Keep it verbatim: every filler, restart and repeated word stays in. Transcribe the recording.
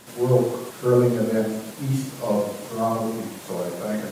World Curling event east of Toronto. So I thank